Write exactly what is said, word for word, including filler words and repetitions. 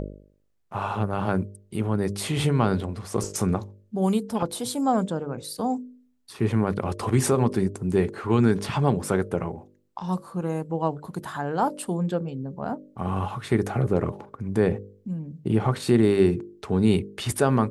아, 나 한 이번에 칠십만 원 정도 썼었나? 모니터가 칠십만 원짜리가 있어? 칠십만 원, 아, 더 비싼 것도 있던데 그거는 차마 못 사겠더라고. 아, 그래. 뭐가 그렇게 달라? 좋은 점이 있는 거야? 아, 확실히 다르더라고. 근데 음. 이게 확실히 돈이 비싼 만큼